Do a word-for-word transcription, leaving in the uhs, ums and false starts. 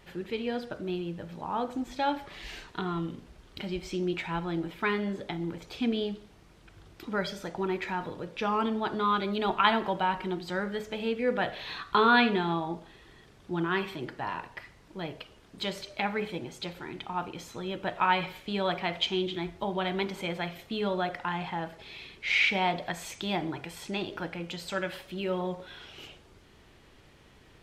food videos, but maybe the vlogs and stuff, um, because you've seen me traveling with friends and with Timmy versus like when I traveled with John and whatnot. And you know, I don't go back and observe this behavior, but I know when I think back, like just everything is different, obviously, but I feel like I've changed. And I, oh, what I meant to say is I feel like I have shed a skin like a snake. Like I just sort of feel